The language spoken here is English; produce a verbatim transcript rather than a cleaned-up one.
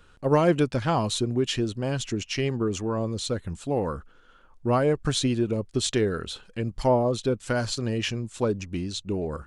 Arrived at the house, in which his master's chambers were on the second floor, Raya proceeded up the stairs, and paused at Fascination Fledgeby's door.